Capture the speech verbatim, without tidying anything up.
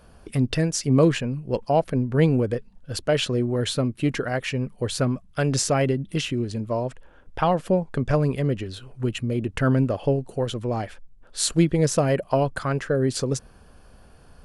Intense emotion will often bring with it, especially where some future action or some undecided issue is involved, powerful, compelling images which may determine the whole course of life, sweeping aside all contrary solicitations.